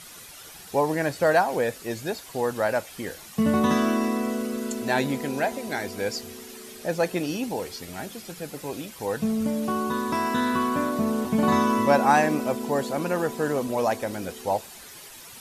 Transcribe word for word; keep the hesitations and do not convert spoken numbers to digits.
What we're going to start out with is this chord right up here. Now you can recognize this as like an E voicing, right? Just a typical E chord. But I'm, of course, I'm going to refer to it more like I'm in the twelfth